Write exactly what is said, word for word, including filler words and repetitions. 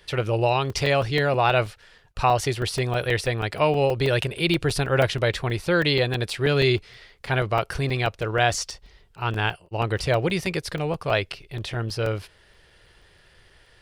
sort of the long tail here. A lot of policies we're seeing lately are saying like, oh, well, it'll be like an eighty percent reduction by twenty thirty. And then it's really kind of about cleaning up the rest on that longer tail. What do you think it's going to look like in terms of